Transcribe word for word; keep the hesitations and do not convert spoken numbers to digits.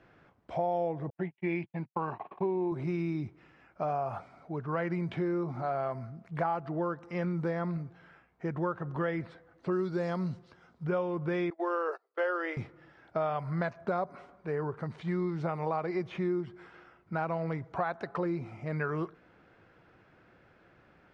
Paul's appreciation for who he uh, was writing to, um, God's work in them, his work of grace through them. Though they were very uh, messed up, they were confused on a lot of issues, not only practically in their